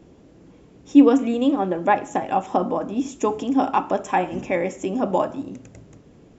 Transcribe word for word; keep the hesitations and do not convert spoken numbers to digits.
he was leaning on the right side of her body stroking her upper thigh and caressing her body